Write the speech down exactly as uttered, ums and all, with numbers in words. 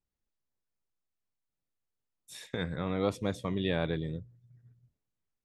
É um negócio mais familiar ali, né?